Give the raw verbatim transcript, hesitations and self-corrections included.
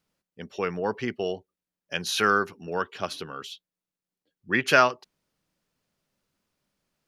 employ more people, and serve more customers. Reach out